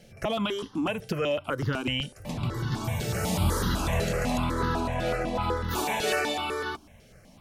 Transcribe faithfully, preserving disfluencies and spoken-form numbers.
தலைமை மருத்துவ அதிகாரி.